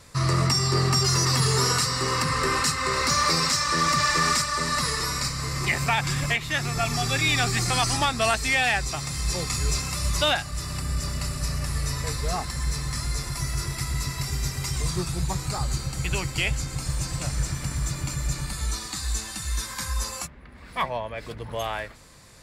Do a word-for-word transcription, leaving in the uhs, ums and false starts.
Che sta, è sceso dal motorino, si stava fumando la sigaretta. Ovvio. Dov'è? È già. Un tocco passato. I tocchi? Ma come goodbye?